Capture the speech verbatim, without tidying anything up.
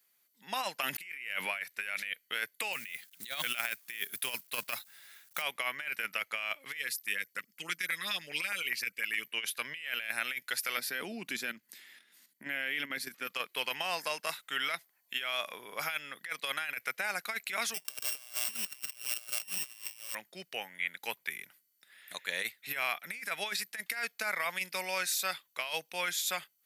Maltan kirjeenvaihtajani Toni lähetti tuolta tuota, kaukaa merten takaa viestiä, että tuli teidän aamun lällisetelijutuista mieleen. Hän linkkasi tällaiseen uutisen ilmeisesti tuolta Maltalta, kyllä. Ja hän kertoo näin, että täällä kaikki asukkaat euron kupongin kotiin. Okei. Okay. Ja niitä voi sitten käyttää ravintoloissa, kaupoissa,